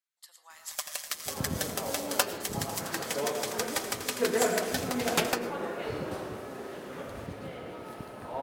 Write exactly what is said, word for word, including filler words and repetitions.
to the wise man.